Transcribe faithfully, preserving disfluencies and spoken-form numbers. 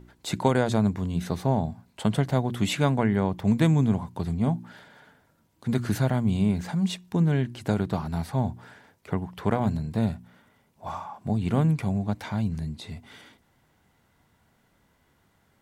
직거래 하자는 분이 있어서 전철 타고 두 시간 걸려 동대문으로 갔거든요. 근데 그 사람이 삼십 분을 기다려도 안 와서 결국 돌아왔는데 와, 뭐 이런 경우가 다 있는지.